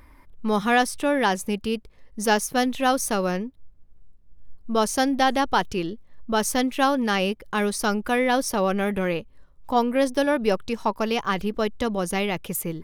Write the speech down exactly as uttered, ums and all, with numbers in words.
মহাৰাষ্ট্ৰৰ ৰাজনীতিত যশৱন্তৰাও চৱন, বসন্তদাদা পাটিল, বসন্তৰাও নায়েক আৰু শংকৰৰাও চৱনৰ দৰে কংগ্ৰেছ দলৰ ব্যক্তিসকলে আধিপত্য বজাই ৰাখিছিল।